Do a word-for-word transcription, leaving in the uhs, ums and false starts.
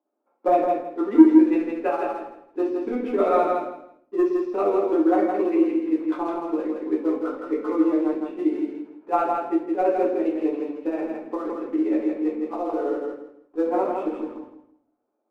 But the reason is that the sutra is so directly in conflict with the Goyanchi that it doesn't make any sense for it to be anything other than optional.